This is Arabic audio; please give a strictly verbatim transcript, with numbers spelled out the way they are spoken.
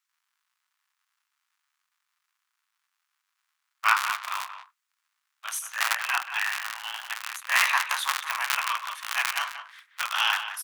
فاهمك آه. بس لأ، بالنسبة لي حتى صوت كمان لمّا أبقى في اللجنة بابقى